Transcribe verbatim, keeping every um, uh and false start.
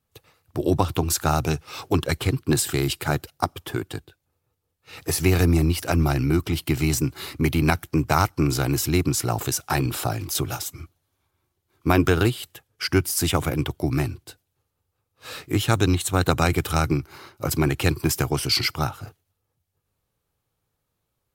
Beobachtungsgabe und Erkenntnisfähigkeit abtötet. Es wäre mir nicht einmal möglich gewesen, mir die nackten Daten seines Lebenslaufes einfallen zu lassen. Mein Bericht stützt sich auf ein Dokument. Ich habe nichts weiter beigetragen als meine Kenntnis der russischen Sprache.